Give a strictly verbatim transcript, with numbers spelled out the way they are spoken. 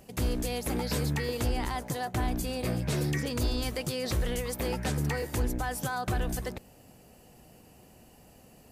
Теперь совершишь белье, открыва потери. Звенья таких же прерывистых, как твой пульс. Послал пару фото.